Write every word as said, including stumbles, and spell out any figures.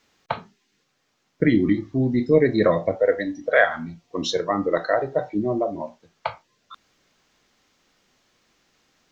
Priuli fu uditore di Rota per ventitré anni, conservando la carica fino alla morte.